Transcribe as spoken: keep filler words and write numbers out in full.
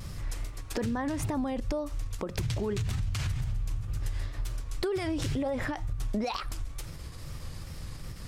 Tu hermano está muerto por tu culpa. Tú le de- lo dejaste...